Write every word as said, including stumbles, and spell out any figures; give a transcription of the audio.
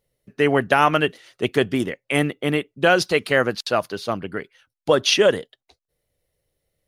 they were dominant, they could be there. And and it does take care of itself to some degree. But should it?